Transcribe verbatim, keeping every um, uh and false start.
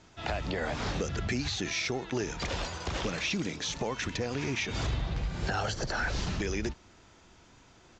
Pat Garrett. But the peace is short-lived when a shooting sparks retaliation. Now is the time. Billy the